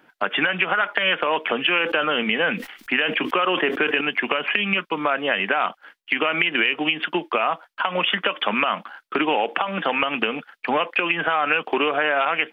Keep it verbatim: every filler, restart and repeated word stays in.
지난주 하락장에서 견조했다는 의미는 비단 주가로 대표되는 주간 수익률뿐만이 아니라 기관 및 외국인 수급과 향후 실적 전망, 그리고 업황 전망 등 종합적인 사안을 고려해야 하겠습니다.